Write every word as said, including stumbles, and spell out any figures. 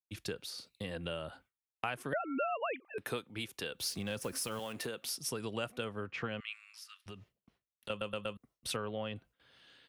beef tips, and uh, I forgot to cook beef tips. You know, it's like sirloin tips. It's like the leftover trimmings of the of, of, of sirloin.